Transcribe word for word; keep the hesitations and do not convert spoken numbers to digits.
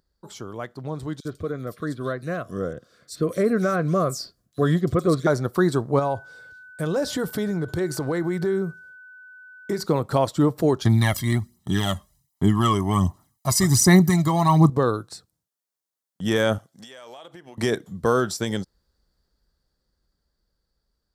Yorkshire, like the ones we just put in the freezer right now. Right. So eight or nine months where you can put those guys in the freezer. Well, unless you're feeding the pigs the way we do, it's going to cost you a fortune, nephew. Yeah, it really will. I see the same thing going on with birds. Yeah. Yeah, a lot of people get birds thinking